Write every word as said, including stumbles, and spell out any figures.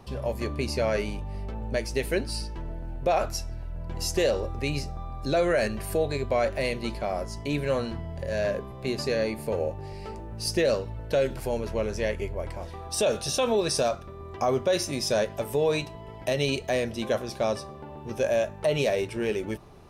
of your P C I E makes a difference, but still these lower end four gigabyte A M D cards, even on uh, P C I E four, still don't perform as well as the eight gigabyte card. So to sum all this up, I would basically say avoid any A M D graphics cards with uh, any age really. With